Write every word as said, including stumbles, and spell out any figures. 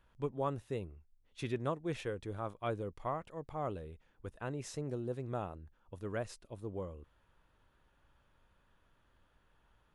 But one thing, she did not wish her to have either part or parley with any single living man of the rest of the world.